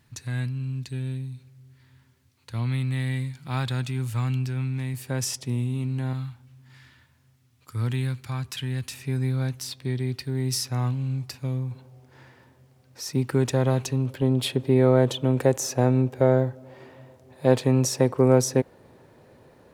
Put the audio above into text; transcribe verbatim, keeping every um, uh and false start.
Tende Domine ad adiuvandum me festina, Gloria Patri et Filio et Spiritui Sancto, sicut erat in principio et nunc et semper, et in saecula saeculorum.